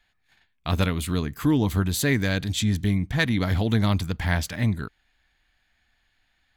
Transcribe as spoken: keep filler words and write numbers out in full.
I thought it was really cruel of her to say that, and she is being petty by holding on to the past anger.